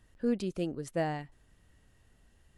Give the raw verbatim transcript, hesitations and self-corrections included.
Who do you think was there?